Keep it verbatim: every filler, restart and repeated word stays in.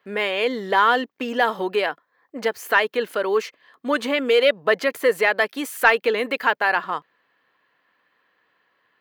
میں لال پیلا ہو گیا جب سائیکل فروش مجھے میرے بجٹ سے زیادہ کی سائیکلیں دکھاتا رہا۔